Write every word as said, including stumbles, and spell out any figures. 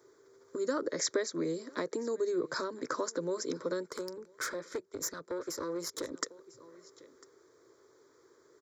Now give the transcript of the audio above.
Without the expressway, I think nobody will come because the most important thing, traffic in Singapore is always jammed.